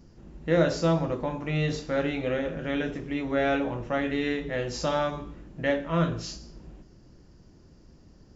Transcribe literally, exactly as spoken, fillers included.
Here are some of the companies faring re- relatively well on Friday and some that aren't.